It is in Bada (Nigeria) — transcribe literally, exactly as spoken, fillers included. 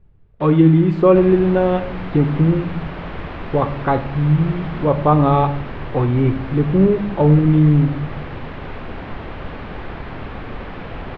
Oyelisol teuku wakati wafanga oye leku ouni.